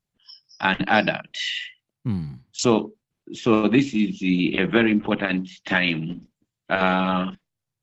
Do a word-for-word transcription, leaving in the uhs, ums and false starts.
an adult. Mm. So, so this is a very important time. Uh,